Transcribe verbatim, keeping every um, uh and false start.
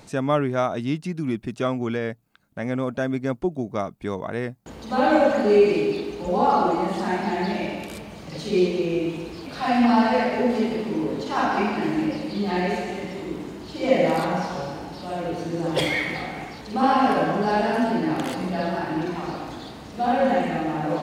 ဆရာမတွေဟာအရေးကြီးသူတွေဖြစ်ကြောင်းကိုလည်းနိုင်ငံတော်အတိုင်ပင်ခံပုဂ္ဂိုလ်ကပြောပါတယ်။ကျမတို့ကလေးဘဝကိုရင်ဆိုင်နိုင်တဲ့အခြေအနေခိုင်မာတဲ့ဥပဒေကိုချပေးနိုင်တဲ့ပညာရေးစနစ်ကိုရှေ့လာဆိုတော့ကျမတို့စဉ်းစားတယ်။ကျမတို့မူလတန်းပညာကိုသင်ကြားတာအနည်းပါ။ကျမတို့နိုင်ငံမှာတော့